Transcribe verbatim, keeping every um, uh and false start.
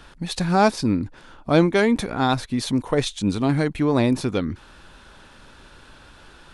Mister Harton, I am going to ask you some questions and I hope you will answer them.